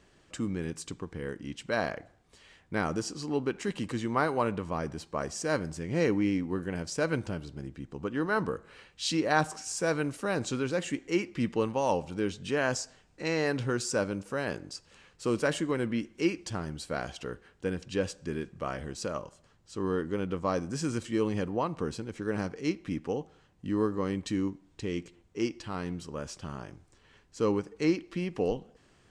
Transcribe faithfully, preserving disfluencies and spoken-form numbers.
two minutes to prepare each bag. Now, this is a little bit tricky because you might want to divide this by seven, saying, hey, we, we're going to have seven times as many people. But you remember, she asks seven friends. So there's actually eight people involved. There's Jess and her seven friends. So it's actually going to be eight times faster than if Jess did it by herself. So we're going to divide it. This is if you only had one person. If you're going to have eight people, you are going to take eight times less time. So with eight people,